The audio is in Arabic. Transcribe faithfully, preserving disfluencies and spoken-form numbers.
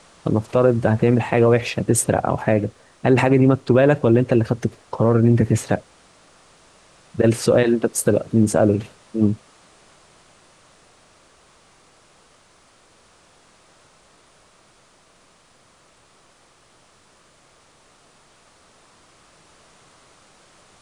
فنفترض هتعمل حاجة وحشة، هتسرق أو حاجة، هل الحاجة دي مكتوبة لك ولا أنت اللي خدت القرار إن أنت تسرق؟ ده السؤال اللي أنت بتسأله بنسأله. مم.